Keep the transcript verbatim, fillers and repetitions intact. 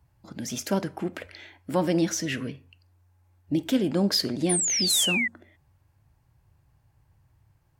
Nos histoires de couple vont venir se jouer. Mais quel est donc ce lien puissant